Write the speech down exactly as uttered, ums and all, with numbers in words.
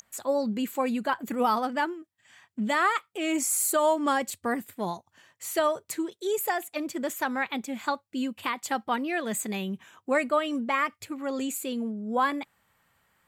old before you got through all of them. That is so much birthful. So to ease us into the summer and to help you catch up on your listening, we're going back to releasing one